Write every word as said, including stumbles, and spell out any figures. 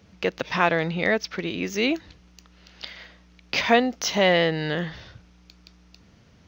get the pattern here. It's pretty easy. Könnten.